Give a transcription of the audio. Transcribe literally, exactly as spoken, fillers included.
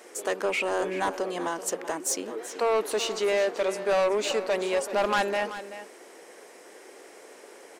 z tego, że na to nie ma akceptacji. To, co się dzieje teraz w Białorusi, to nie jest normalne.